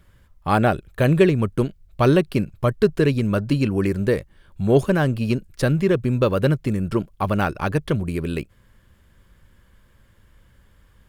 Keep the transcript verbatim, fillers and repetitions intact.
ஆனால் கண்களை மட்டும் பல்லக்கின் பட்டுத் திரையின் மத்தியில் ஒளிர்ந்த மோகனாங்கியின் சந்திர பிம்ப வதனத்தினின்றும் அவனால் அகற்ற முடியவில்லை.